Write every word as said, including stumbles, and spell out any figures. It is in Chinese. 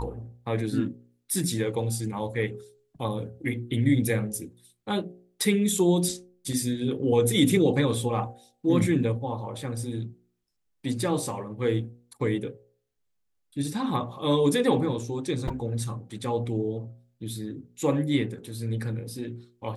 购，还有就是自己的公司，然后可以呃营营运这样子。那听说其实我自己听我朋友说啦，蜗苣的话好像是比较少人会推的。其实他好呃，我之前听我朋友说，健身工厂比较多，就是专业的，就是你可能是哦